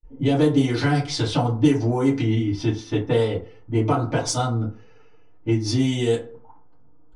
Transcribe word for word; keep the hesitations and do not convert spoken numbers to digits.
il y avait des gens qui se sont dévoués, puis c'était des bonnes personnes. Il dit,